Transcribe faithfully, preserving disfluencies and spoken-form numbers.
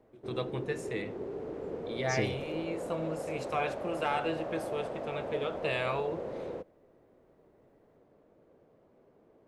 e tudo acontecer. E Sim. aí são assim, histórias cruzadas de pessoas que estão naquele hotel.